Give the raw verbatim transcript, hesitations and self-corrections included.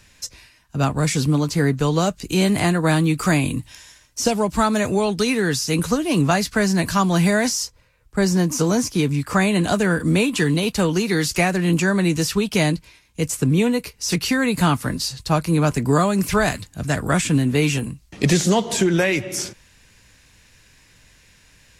about Russia's military buildup in and around Ukraine. Several prominent world leaders, including Vice President Kamala Harris, President Zelensky of Ukraine, and other major NATO leaders gathered in Germany this weekend. It's the Munich Security Conference, talking about the growing threat of that Russian invasion. It is not too late